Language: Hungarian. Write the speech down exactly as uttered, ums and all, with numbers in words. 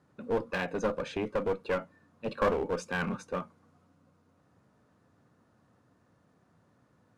Ott állt az apa sétabotja, egy karóhoz támasztva.